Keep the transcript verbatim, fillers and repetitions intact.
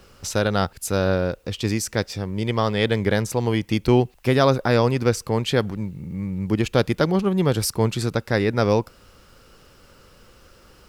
Serena chce ešte získať minimálne jeden Grand Slamový titul. Keď ale aj oni dve skončia, budeš to aj ty tak možno vnímať, že skončí sa taká jedna veľká